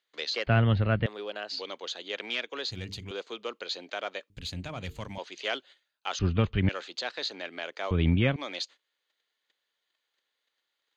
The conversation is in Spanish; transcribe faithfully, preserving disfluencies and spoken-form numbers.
¿Ves? ¿Qué tal, Monserrate? Muy buenas. Bueno, pues ayer miércoles el Elche Club de Fútbol presentara de, presentaba de forma oficial a sus dos primeros fichajes en el mercado de invierno en este